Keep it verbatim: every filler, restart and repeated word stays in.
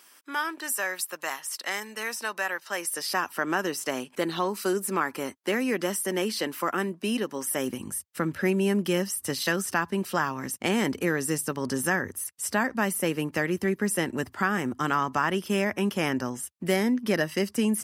Mom deserves the best, and there's no better place to shop for Mother's Day than Whole Foods Market. They're your destination for unbeatable savings. From premium gifts to show-stopping flowers and irresistible desserts. Start by saving thirty-three percent with Prime on all body care and candles. Then get a fifteen